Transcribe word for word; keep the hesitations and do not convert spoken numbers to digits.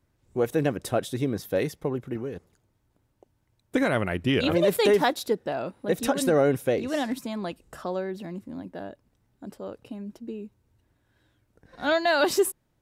Well, if they've never touched a human's face, probably pretty weird. They gotta have an idea. Even I mean, if, if they touched it, though. Like, they've touched their own face. You wouldn't understand, like, colors or anything like that until it came to be. I don't know, it's just...